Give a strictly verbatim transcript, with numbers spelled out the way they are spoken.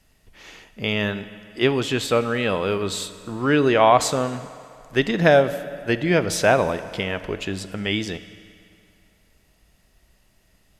And it was just unreal. It was really awesome. They did have, they do have a satellite camp, which is amazing.